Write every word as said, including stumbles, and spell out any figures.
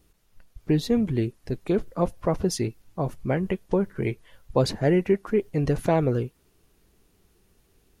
Presumably the gift of prophecy of Mantic poetry was hereditary in their family.